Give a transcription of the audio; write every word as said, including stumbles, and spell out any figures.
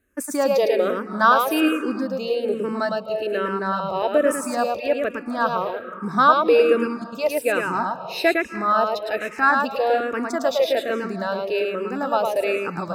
तस्य जन्म नासिर उद दीन मुहम्मद इति नाम्ना बाबरस्य प्रियपत्न्याः महाम् बेगम् इत्यस्याः षट् मार्च अष्टाधिक पञ्चदशशतं दिनाङ्के मङ्गलवासरे अभवत्।